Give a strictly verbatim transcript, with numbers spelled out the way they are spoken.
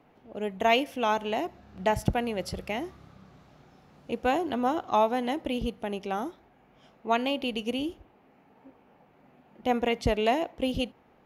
ஒரு try ஃப்ளாரில் dust பண்ணி வச்சுருக்கேன். இப்போ நம்ம ஓவனை ப்ரீ ஹீட் பண்ணிக்கலாம். ஒன் எயிட்டி டிகிரி டெம்பரேச்சரில் ப்ரீ ஹீட்